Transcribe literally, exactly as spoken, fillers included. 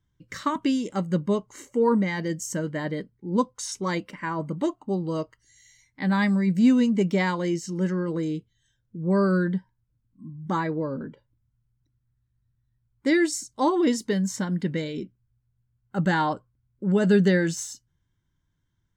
copy of the book formatted so that it looks like how the book will look, and I'm reviewing the galleys literally word by word. There's always been some debate about whether there's